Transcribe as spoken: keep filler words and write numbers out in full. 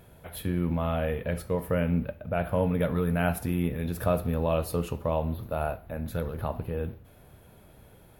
to my ex-girlfriend back home, and it got really nasty, and it just caused me a lot of social problems with that, and just got really complicated.